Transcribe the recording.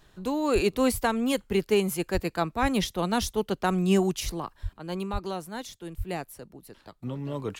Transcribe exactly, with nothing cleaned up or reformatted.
И то есть там нет претензий к этой компании, что она что-то там не учла. Она не могла знать, что инфляция будет такой. Ну, много